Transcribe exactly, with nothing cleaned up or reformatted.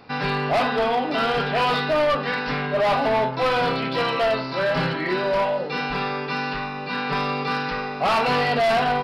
I'm gonna tell a story that I hope will teach a lesson to you all. I lay down